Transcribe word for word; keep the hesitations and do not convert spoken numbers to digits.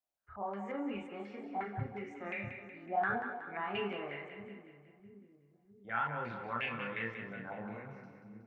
Also musician and producer Young Grinder. Yan was born and raised in the Netherlands.